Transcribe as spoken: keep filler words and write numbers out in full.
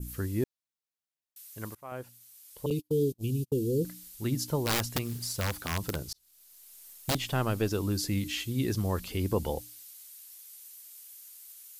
for you. And number five, playful, meaningful work leads to lasting self-confidence. Each time I visit Lucy, she is more capable.